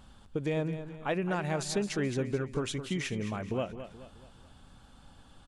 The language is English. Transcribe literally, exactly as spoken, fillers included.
But then, I did not have centuries of bitter persecution in my blood.